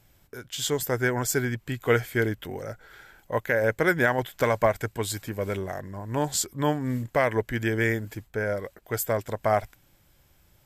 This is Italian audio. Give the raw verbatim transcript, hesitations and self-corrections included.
ci sono state una serie di piccole fioriture. Ok, prendiamo tutta la parte positiva dell'anno. Non, non parlo più di eventi per quest'altra parte